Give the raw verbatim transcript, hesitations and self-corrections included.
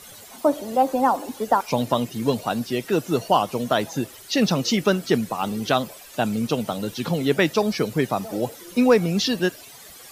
或许应该先让我们知道。双方提问环节各自话中带刺，现场气氛剑拔弩张。但民众党的指控也被中选会反驳，因为民视的